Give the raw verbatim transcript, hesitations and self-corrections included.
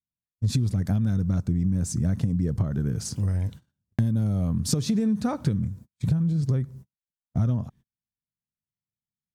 And she was like, I'm not about to be messy. I can't be a part of this. Right. And um, so she didn't talk to me. She kind of just like, I don't,